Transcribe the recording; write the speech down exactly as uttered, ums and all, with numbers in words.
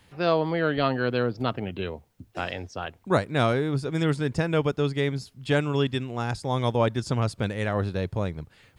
Though when we were younger, there was nothing to do uh, inside. Right. No, it was. I mean, there was Nintendo, but those games generally didn't last long. Although I did somehow spend eight hours a day playing them.